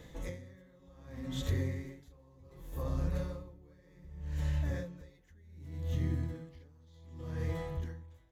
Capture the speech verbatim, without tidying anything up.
Airlines take all the fun away, and they treat you just like dirt.